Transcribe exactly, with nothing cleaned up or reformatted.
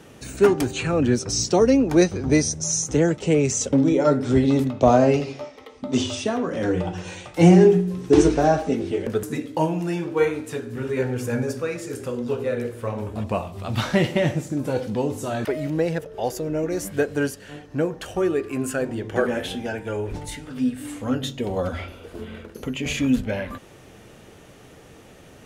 Filled with challenges, starting with this staircase. We are greeted by the shower area, and there's a bath in here. But the only way to really understand this place is to look at it from above. My hands can touch both sides. But you may have also noticed that there's no toilet inside the apartment. You've actually got to go to the front door, put your shoes back.